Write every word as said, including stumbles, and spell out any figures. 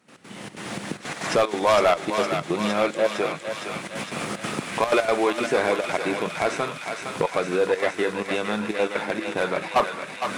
نسأل الله العافية في الدنيا والآخرة. قال أبو عيسى هذا حديث حسن. وقد زاد يحيى بن اليمان في هذا الحديث هذا الحرف